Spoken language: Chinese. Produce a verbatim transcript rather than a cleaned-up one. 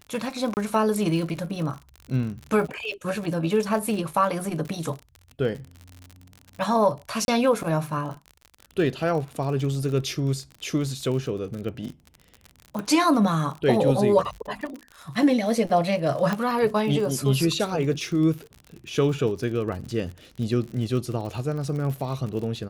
就他之前不是发了自己的一个比特币吗？嗯，不是呸，不是比特币，就是他自己发了一个自己的币种。对。然后他现在又说要发了。对，他要发的就是这个 Choose Choose Social 的那个币。哦，这样的吗？对，就是这个。我我还我还没了解到这个，我还不知道他是关于这个。你你去下一个 Truth Social 这个软件，你就你就知道他在那上面发很多东西，